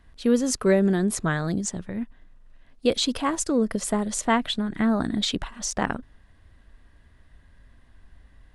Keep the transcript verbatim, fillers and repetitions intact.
She was as grim and unsmiling as ever, yet she cast a look of satisfaction on Alan as she passed out.